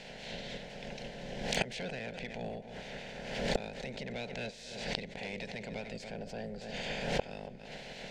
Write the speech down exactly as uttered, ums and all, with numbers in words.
I'm sure they have people uh, thinking about this, getting paid to think about these kind of things. Um,